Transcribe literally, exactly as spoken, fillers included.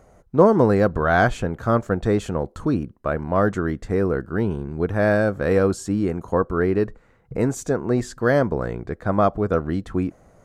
Normally, a brash and confrontational tweet by Marjorie Taylor Greene would have A O C Incorporated instantly scrambling to come up with a retweet